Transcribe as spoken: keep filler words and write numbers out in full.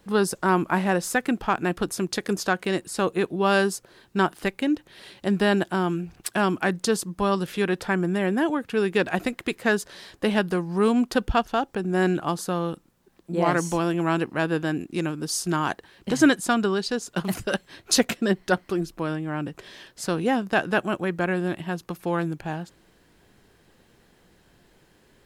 was um, I had a second pot and I put some chicken stock in it, so it was not thickened. And then um, um, I just boiled a few at a time in there, and that worked really good. I think because they had the room to puff up, and then also yes. water boiling around it rather than, you know, the snot. Doesn't it sound delicious of the chicken and dumplings boiling around it? So yeah, that that went way better than it has before in the past.